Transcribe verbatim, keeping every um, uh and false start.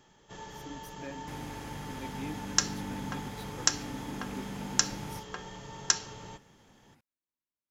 Since then, the game has expanded its production to include many sites.